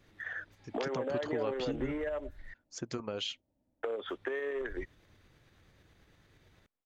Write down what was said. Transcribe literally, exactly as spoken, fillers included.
C'est peut-être un peu trop rapide. C'est dommage. A todos ustedes.